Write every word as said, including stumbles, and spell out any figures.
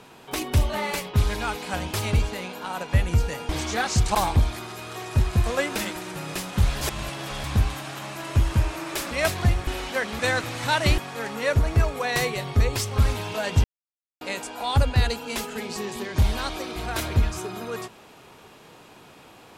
They're not cutting anything out of anything. It's just talk. Believe me. Nibbling, they're, they're cutting, they're nibbling away at baseline budget. It's automatic increases. There's nothing cut against the military.